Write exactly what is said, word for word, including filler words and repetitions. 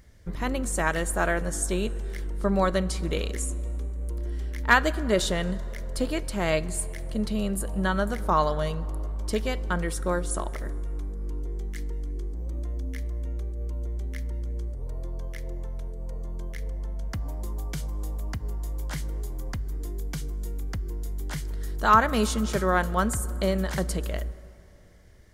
pending status that are in the state for more than two days. Add the condition, ticket tags contains none of the following, ticket underscore solver. The automation should run once in a ticket.